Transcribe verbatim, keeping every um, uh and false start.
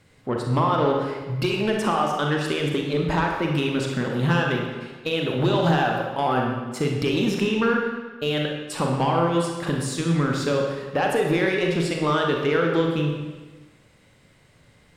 For its model, Dignitas understands the impact the game is currently having and will have on today's gamer and tomorrow's consumer. So that's a very interesting line that they are looking